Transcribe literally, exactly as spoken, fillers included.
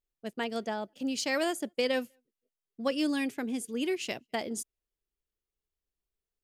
with Michael Delp. Can you share with us a bit of what you learned from his leadership that